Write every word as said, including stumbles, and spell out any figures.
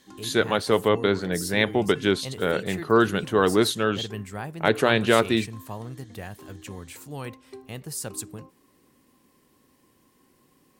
set myself up as an example, but just uh, encouragement to our listeners. I try and jot these following the death of George Floyd and the subsequent